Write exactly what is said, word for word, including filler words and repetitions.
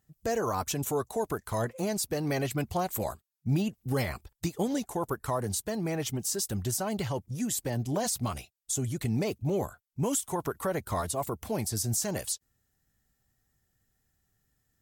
better option for a corporate card and spend management platform. Meet Ramp, the only corporate card and spend management system designed to help you spend less money so you can make more. Most corporate credit cards offer points as incentives.